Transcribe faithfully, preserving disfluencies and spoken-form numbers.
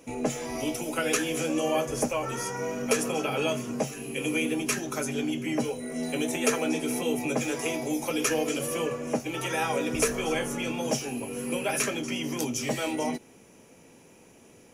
We'll talk, I don't even know how to start this. I just know that I love you. Anyway, let me talk, cause it let me be real. Let me tell you how a nigga feel from the dinner table, college or in the field. Let me get it out and let me spill every emotion. Know that it's gonna be real, do you remember?